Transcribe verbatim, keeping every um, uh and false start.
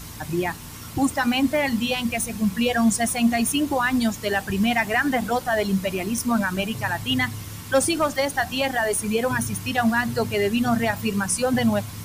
Día, justamente el día en que se cumplieron sesenta y cinco años de la primera gran derrota del imperialismo en América Latina, los hijos de esta tierra decidieron asistir a un acto que devino reafirmación de nuestro